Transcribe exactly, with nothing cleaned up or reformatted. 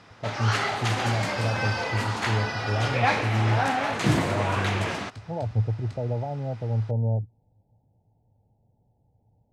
taką latę wyzyskuje popularność, czyli no właśnie, to freestylowanie, to łączenie